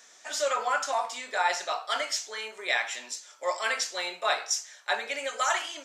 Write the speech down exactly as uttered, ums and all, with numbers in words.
episode, I want to talk to you guys about unexplained reactions or unexplained bites. I've been getting a lot of emails